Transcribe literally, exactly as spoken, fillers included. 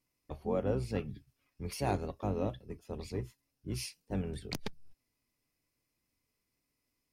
ɣef warraz-agi, yemmekta-d lqader deg terẓit-is tamenzut.